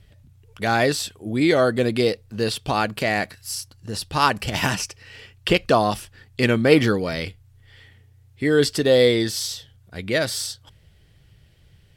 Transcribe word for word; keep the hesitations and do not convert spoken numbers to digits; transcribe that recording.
Guys, we are going to get this podcast, this podcast kicked off in a major way. Here is today's, I guess,